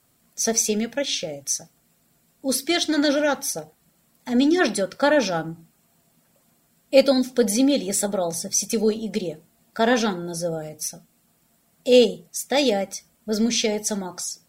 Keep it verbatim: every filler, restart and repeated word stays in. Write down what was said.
Со всеми прощается. Успешно нажраться, а меня ждет Каражан. Это он в подземелье собрался в сетевой игре. Каражан называется. «Эй, стоять!» — возмущается Макс.